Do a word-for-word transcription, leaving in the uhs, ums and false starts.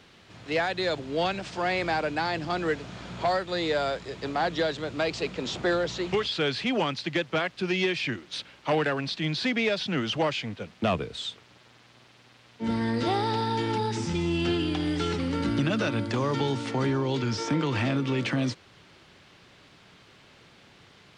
The idea of one frame out of nine hundred hardly, uh, in my judgment, makes a conspiracy. Bush says he wants to get back to the issues. Howard Arenstein, C B S News, Washington. Now this. You know that adorable four-year-old who single-handedly trans...